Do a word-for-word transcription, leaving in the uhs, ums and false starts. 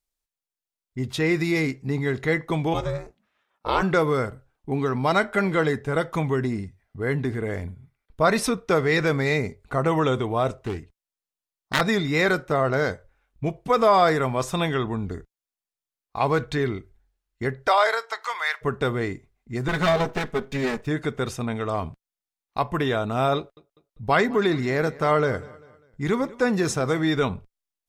இச்செய்தியை நீங்கள் கேட்கும்போது ஆண்டவர் உங்கள் மனக்கண்களை திறக்கும்படி வேண்டுகிறேன். பரிசுத்த வேதமே கடவுளது வார்த்தை. அதில் ஏறத்தாழ முப்பதாயிரம் வசனங்கள் உண்டு. அவற்றில் எட்டாயிரத்துக்கும் மேற்பட்டவை எதிர்காலத்தை பற்றிய தீர்க்க தரிசனங்களாம். அப்படியானால் பைபிளில் ஏறத்தாழ இருபத்தஞ்சு சதவீதம்